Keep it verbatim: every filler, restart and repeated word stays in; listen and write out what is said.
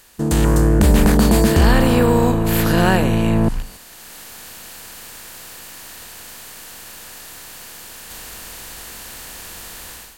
Radio frei.